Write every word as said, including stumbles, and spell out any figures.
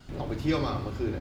ออกไปเที่ยวมาเมื่อคืน